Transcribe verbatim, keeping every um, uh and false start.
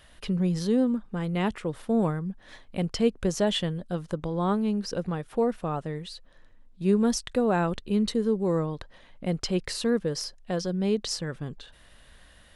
can resume my natural form and take possession of the belongings of my forefathers, you must go out into the world and take service as a maidservant.